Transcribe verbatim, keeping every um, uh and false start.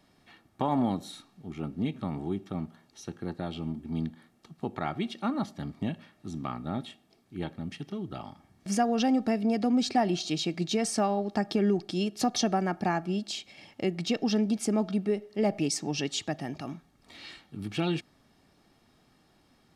Pomoc urzędnikom, wójtom, sekretarzom gmin to poprawić, a następnie zbadać, jak nam się to udało. W założeniu pewnie domyślaliście się, gdzie są takie luki, co trzeba naprawić, gdzie urzędnicy mogliby lepiej służyć petentom. Wybrzaliśmy